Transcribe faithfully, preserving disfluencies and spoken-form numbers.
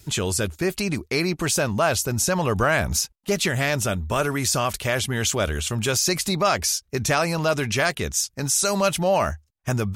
at fifty to eighty percent less than similar brands. Get your hands on buttery soft cashmere sweaters from just sixty bucks, Italian leather jackets, and so much more. And the